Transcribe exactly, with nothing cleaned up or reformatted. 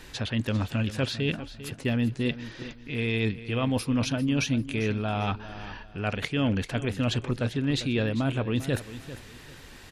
A internacionalizarse, efectivamente, eh, llevamos unos años en que la, la región está creciendo las exportaciones y además la provincia